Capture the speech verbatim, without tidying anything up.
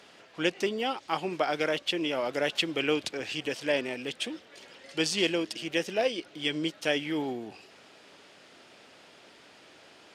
ሁለተኛ አሁን በአገራችን ያው አገራችን በለውጥ ሂደት ላይ ነው ያለችው በዚህ የለውጥ ሂደት ላይ የሚታዩ